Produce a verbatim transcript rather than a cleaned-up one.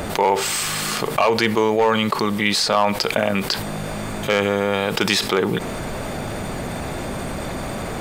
both audible warning will be sound and uh, the display will.